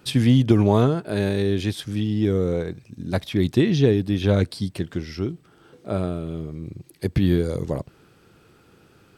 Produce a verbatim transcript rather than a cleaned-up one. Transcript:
suivi de loin, euh, j'ai suivi euh, l'actualité, j'ai déjà acquis quelques jeux, euh, et puis euh, voilà.